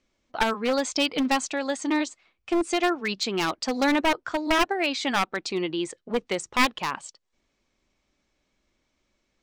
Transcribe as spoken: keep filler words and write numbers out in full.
Our real estate investor listeners, consider reaching out to learn about collaboration opportunities with this podcast.